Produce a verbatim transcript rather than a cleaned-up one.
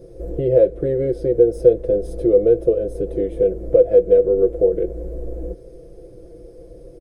He had previously been sentenced to a mental institution but had never reported.